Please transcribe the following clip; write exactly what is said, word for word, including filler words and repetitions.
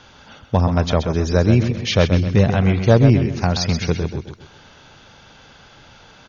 محمد جواد ظریف شبیه به امیرکبیر ترسیم شده بود.